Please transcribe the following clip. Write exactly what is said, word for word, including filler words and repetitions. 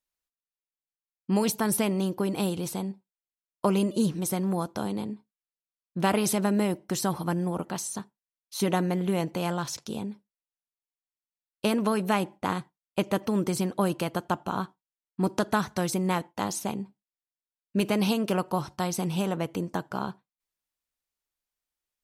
Muistan sen niin kuin eilisen. Olin ihmisen muotoinen. Värisevä möykky sohvan nurkassa, sydämen lyöntejä laskien. En voi väittää, että tuntisin oikeata tapaa, mutta tahtoisin näyttää sen, miten henkilökohtaisen helvetin takaa